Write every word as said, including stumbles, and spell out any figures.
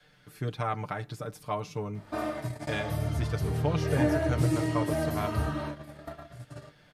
geführt haben, reicht es als Frau schon, äh, sich das nur vorstellen zu können, mit einer Frau was zu haben.